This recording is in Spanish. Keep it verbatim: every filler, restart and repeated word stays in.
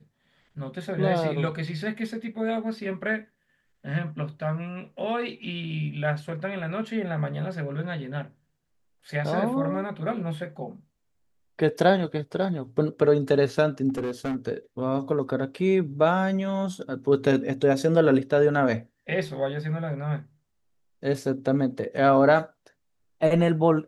No te sabría decir. Lo Claro, que sí sé es que ese tipo de agua siempre, ejemplo, están hoy y las sueltan en la noche y en la mañana se vuelven a llenar. Se hace de forma ah, natural, no sé cómo. qué extraño, qué extraño, pero, pero interesante, interesante. Vamos a colocar aquí baños, ah, pues te- estoy haciendo la lista de una vez. Eso, vaya haciéndola de una vez. Exactamente. Ahora, en el vol-